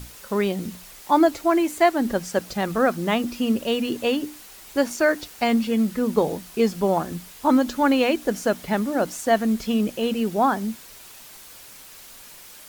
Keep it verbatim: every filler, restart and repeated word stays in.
Korean. On the twenty-seventh of September of nineteen eighty-eight, the search engine Google is born. On the twenty-eighth of September of seventeen eighty-one,